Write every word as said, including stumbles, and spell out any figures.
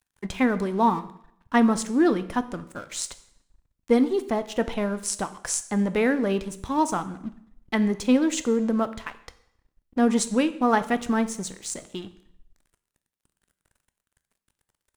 They're terribly long. I must really cut them first." Then he fetched a pair of stalks, and the bear laid his paws on them, and the tailor screwed them up tight. "Now just wait while I fetch my scissors," said he.